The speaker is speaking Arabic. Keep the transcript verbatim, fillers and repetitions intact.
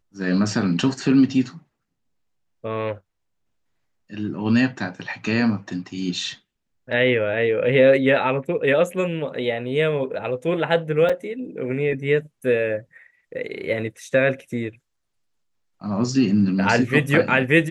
زي مثلا شفت فيلم تيتو. اه. الأغنية بتاعت الحكاية ما بتنتهيش. ايوه ايوه، هي هي على طول، هي اصلا يعني هي م- على طول لحد دلوقتي الاغنيه ديت آه، يعني بتشتغل كتير. أنا قصدي إن على الموسيقى الفيديو، بتاع على الفيديو